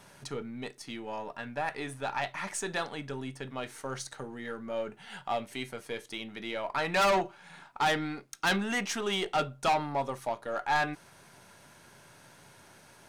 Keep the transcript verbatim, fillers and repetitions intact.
to admit to you all, and that is that I accidentally deleted my first career mode um, FIFA fifteen video. I know I'm I'm literally a dumb motherfucker, and